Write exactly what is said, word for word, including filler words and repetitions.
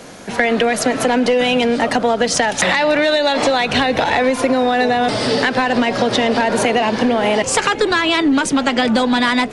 For endorsements that I'm doing and a couple other stuff. I would really love to like hug every single one of them. I'm proud of my culture and proud to say that I'm Pinoy. Sa katunayan, mas matagal daw mananat